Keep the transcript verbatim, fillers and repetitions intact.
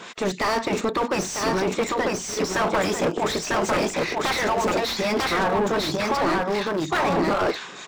就是大家最初都会喜欢最初会喜欢或者一些故事情节，但是如果说时间长了，如果说时间长了，如果说你换一个